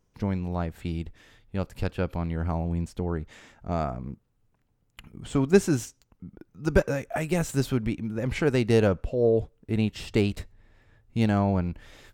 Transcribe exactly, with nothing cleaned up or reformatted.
join the live feed. You'll have to catch up on your Halloween story. Um, so this is the. I guess this would be. I'm sure they did a poll in each state, you know, and